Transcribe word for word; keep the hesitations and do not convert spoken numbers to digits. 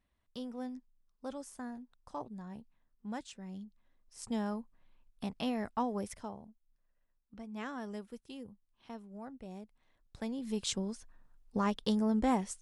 England, little sun, cold night, much rain, snow, and air always cold. But now I live with you, have warm bed, plenty victuals, like England best.